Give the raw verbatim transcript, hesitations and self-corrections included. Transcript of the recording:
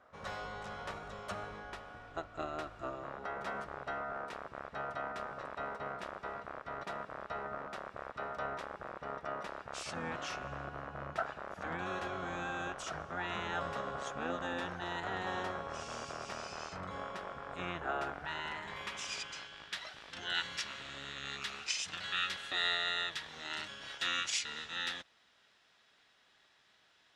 Searching through the roots and brambles, wilderness in our midst.